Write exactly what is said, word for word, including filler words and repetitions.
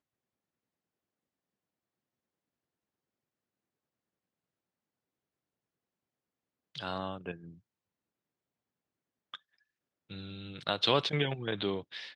아 네. 음. 아 저 같은 경우에도